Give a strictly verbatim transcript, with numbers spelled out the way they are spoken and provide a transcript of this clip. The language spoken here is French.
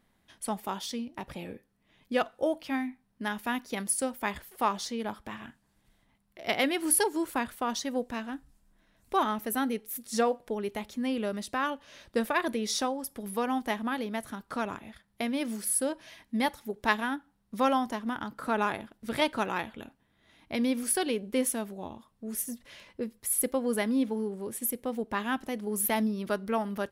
sont fâchés après eux. Il n'y a aucun enfant qui aime ça, faire fâcher leurs parents. Aimez-vous ça, vous, faire fâcher vos parents? Pas en faisant des petites jokes pour les taquiner, là, mais je parle de faire des choses pour volontairement les mettre en colère. Aimez-vous ça, mettre vos parents volontairement en colère, vraie colère, là. Aimez-vous ça, les décevoir? Ou si, si c'est pas vos amis, vos, vos, si c'est pas vos parents, peut-être vos amis, votre blonde, votre